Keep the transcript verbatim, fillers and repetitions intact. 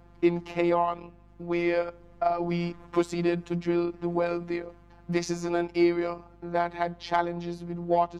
In Cairn, where uh, we proceeded to drill the well there. This is in an area that had challenges with water